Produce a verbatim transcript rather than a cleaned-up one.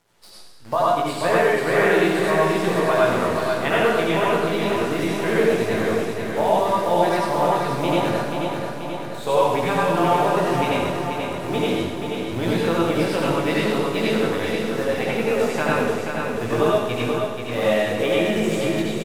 But it's very, very difficult to find it. And I don't think you want to think this is very difficult. All always want to meaning. So we have to know what is meaning. Meaning, musical instrument, digital instrument, the technical sound developed in A B C